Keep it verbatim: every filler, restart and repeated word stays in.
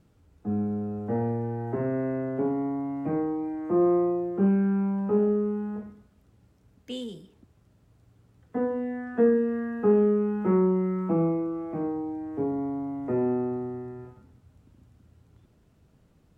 B.